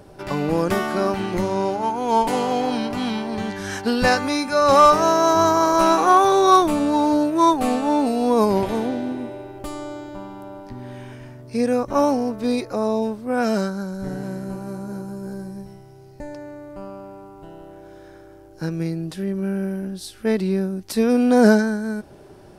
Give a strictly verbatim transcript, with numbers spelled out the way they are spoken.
I wanna come home. Let me go home. It'll all be alright. I'm in Dreamers Radio tonight.